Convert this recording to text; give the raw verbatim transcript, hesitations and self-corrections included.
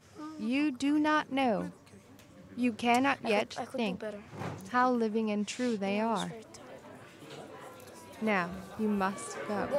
You do not know. You cannot yet I could, I could think how living and true they are. Now you must go.